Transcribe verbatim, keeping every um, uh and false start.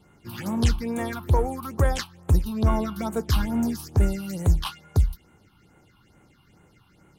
I'm looking at a photograph, thinking all about the time we spent.